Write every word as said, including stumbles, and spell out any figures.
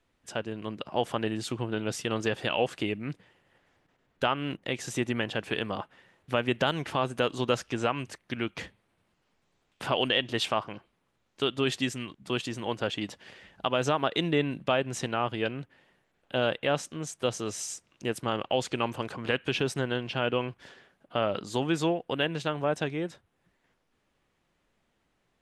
Zeit und Aufwand in die Zukunft investieren und sehr viel aufgeben, dann existiert die Menschheit für immer. Weil wir dann quasi da, so das Gesamtglück verunendlichfachen. Du- Durch diesen, durch diesen Unterschied. Aber ich sag mal, in den beiden Szenarien, äh, erstens, dass es jetzt mal ausgenommen von komplett beschissenen Entscheidungen, äh, sowieso unendlich lang weitergeht.